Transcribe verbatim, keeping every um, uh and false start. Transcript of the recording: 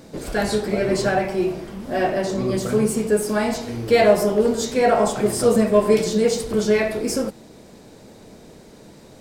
Portanto, eu queria deixar aqui uh, as minhas felicitações, quer aos alunos, quer aos professores envolvidos neste projeto e, sobretudo,